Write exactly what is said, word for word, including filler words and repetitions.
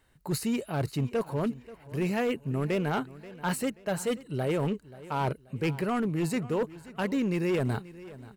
ᱠᱩᱥᱤ ᱟᱨ ᱪᱤᱱᱛᱟᱹ ᱠᱷᱚᱱ ᱨᱤᱦᱟᱹᱭ ᱱᱚᱸᱰᱮᱱᱟᱜ ᱟᱥᱮᱡ ᱛᱟᱥᱮᱡ ᱞᱟᱭᱚᱝ ᱟᱨ ᱵᱮᱠᱜᱨᱟᱣᱩᱱᱰ ᱢᱤউᱡᱤᱠ ᱫᱚ ᱟᱹᱰᱤ ᱱᱤᱨᱟᱹᱭ ᱟᱱᱟᱜ ᱾